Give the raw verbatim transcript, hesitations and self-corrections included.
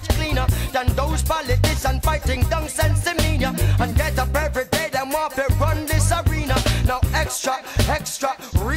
cleaner than those politicians fighting down Sensimania. And get up every day, them want to run this arena. Now extra, extra.